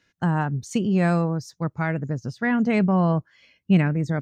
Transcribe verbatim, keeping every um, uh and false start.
um, C E Os were part of the Business Roundtable. You know, these are